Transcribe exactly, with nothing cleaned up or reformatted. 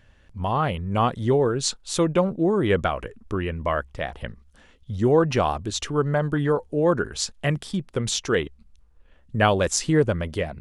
"Mine, not yours, so don't worry about it," Brian barked at him. "Your job is to remember your orders and keep them straight. Now let's hear them again."